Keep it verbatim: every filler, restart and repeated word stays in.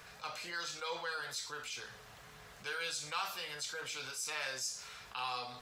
appears nowhere in Scripture. There is nothing in Scripture that says um,